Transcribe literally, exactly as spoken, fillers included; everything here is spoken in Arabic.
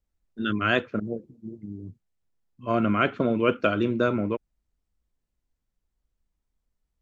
انا معاك في الموضوع. اه انا معاك في موضوع التعليم ده موضوع.